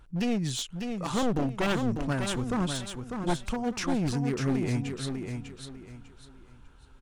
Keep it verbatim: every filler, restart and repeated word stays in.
These, these humble these garden humble plants garden with us plants with were tall trees in the early ages.